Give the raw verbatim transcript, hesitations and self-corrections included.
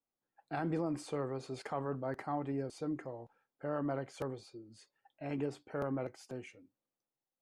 Ambulance service is covered by County of Simcoe Paramedic Services, Angus Paramedic Station.